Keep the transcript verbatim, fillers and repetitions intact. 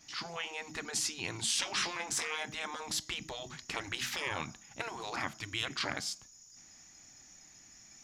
destroying intimacy and social anxiety amongst people can be found and will have to be addressed.